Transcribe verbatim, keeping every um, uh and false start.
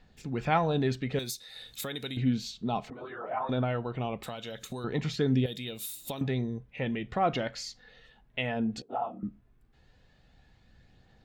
with Alan is because, for anybody who's not familiar, Alan and I are working on a project. We're interested in the idea of funding handmade projects, and um,